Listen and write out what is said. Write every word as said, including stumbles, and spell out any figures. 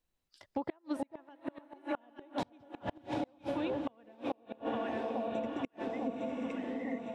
Porque a música vai tão pesada que eu fui embora.